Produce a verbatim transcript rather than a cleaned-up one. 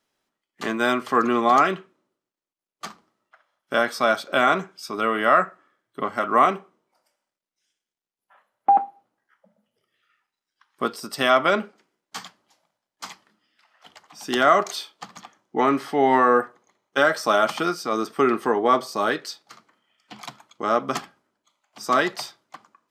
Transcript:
And then for a new line, backslash N. So there we are. Go ahead, run. Puts the tab in. Cout. One for backslashes. I'll just put it in for a website. Web site.